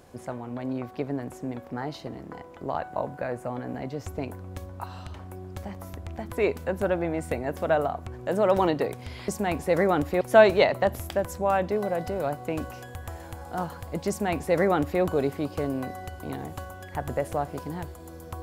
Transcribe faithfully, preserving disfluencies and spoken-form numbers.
Someone, when you've given them some information and that light bulb goes on and they just think, oh, that's, that's it, that's what I've been missing, that's what I love, that's what I want to do. It just makes everyone feel, so yeah, that's, that's why I do what I do. I think oh, it just makes everyone feel good if you can, you know, have the best life you can have.